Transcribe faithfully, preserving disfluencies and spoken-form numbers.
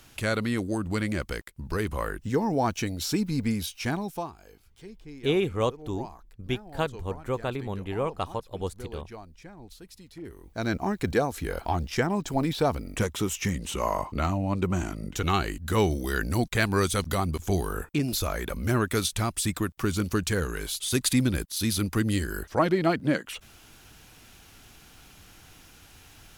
Academy Award-winning epic, Braveheart. You're watching C B B's Channel five. এই হ্ৰদটো বিখ্যাত ভদ্ৰকালী মন্দিৰৰ কাষত অৱস্থিত। And in Arkadelphia on Channel twenty-seven, Texas Chainsaw, now on demand. Tonight, go where no cameras have gone before. Inside America's top secret prison for terrorists. sixty minute season premiere. Friday night, Knicks.